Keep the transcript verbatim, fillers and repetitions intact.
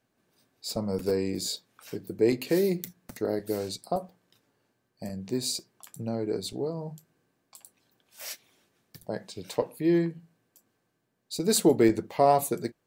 some of these with the B key, drag those up, and this node as well. Back to the top view. So this will be the path that the